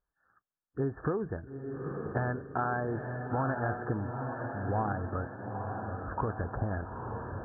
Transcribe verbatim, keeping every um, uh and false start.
is frozen. And I want to ask him why, but of course I can't.